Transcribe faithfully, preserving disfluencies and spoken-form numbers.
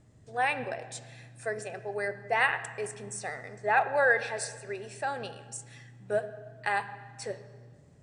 Language. For example, where bat is concerned, that word has three phonemes. B, a, t.